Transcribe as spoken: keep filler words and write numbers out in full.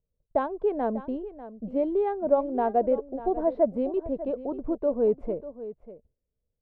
টাংকি নামটি জেলিয়াংরং নাগাদের উপভাষা জেমি থেকে উদ্ভূত হয়েছে।